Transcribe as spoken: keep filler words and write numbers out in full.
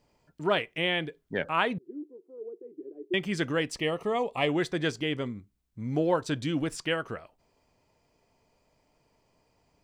Right. And yeah. I do prefer what they did. I think he's a great Scarecrow. I wish they just gave him more to do with Scarecrow.